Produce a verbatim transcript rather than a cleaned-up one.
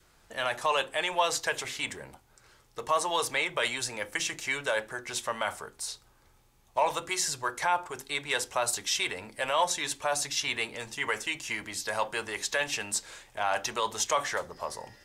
and I call it Eniwa's Tetrahedron. The puzzle was made by using a Fisher cube that I purchased from Mefferts. All of the pieces were capped with A B S plastic sheeting, and I also used plastic sheeting in three by three cubies to help build the extensions uh, to build the structure of the puzzle.